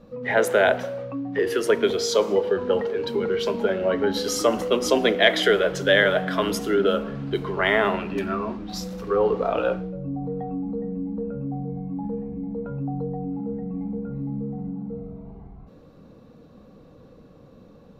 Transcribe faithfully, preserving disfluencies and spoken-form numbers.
It has that, it feels like there's a subwoofer built into it or something. Like there's just some, something extra that's there that comes through the, the ground, you know? I'm just thrilled about it.